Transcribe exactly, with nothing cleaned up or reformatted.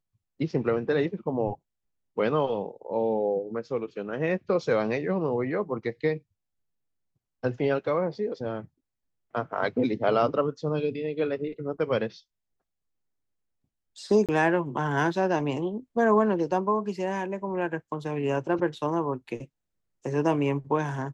Y simplemente le dices como, bueno, o me solucionas esto, se van ellos o me voy yo, porque es que al fin y al cabo es así, o sea, ajá, que elija a la otra persona que tiene que elegir, ¿no te parece? Sí, claro, ajá, o sea, también, pero bueno, yo tampoco quisiera darle como la responsabilidad a otra persona porque eso también, pues, ajá,